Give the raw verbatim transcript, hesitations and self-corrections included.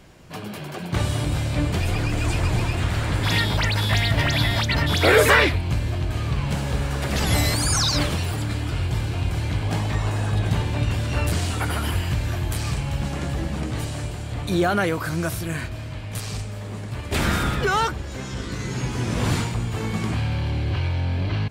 うるさい。嫌な予感がする。